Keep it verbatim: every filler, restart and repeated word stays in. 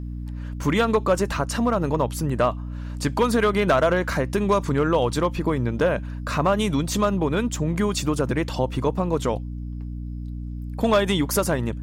불의한 것까지 다 참으라는 건 없습니다. 집권 세력이 나라를 갈등과 분열로 어지럽히고 있는데 가만히 눈치만 보는 종교 지도자들이 더 비겁한 거죠. 콩아이디 육사사이 님,